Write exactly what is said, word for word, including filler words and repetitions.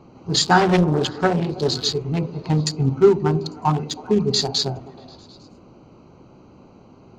The styling was praised as a significant improvement on its predecessor.